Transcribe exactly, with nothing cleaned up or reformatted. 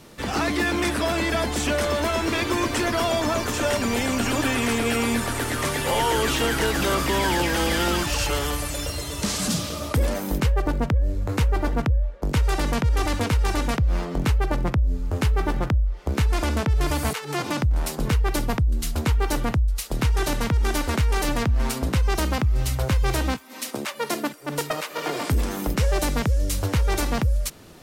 اگه میخوای رد شم بگو که راحت شم اینجوری عاشقت نباشم.